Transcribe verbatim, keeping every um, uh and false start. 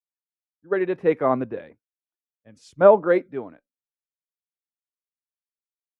You're ready to take on the day and smell great doing it.